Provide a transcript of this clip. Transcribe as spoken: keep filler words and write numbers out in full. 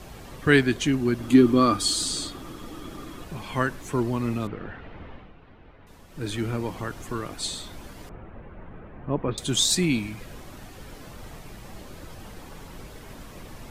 Pray that you would give us a heart for one another as you have a heart for us. Help us to see